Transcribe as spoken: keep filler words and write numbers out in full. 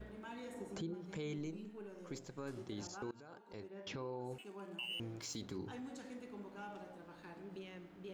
Tim Palin, Christopher de Souza y Cho Situ. Hay mucha gente convocada para trabajar. Bien, bien.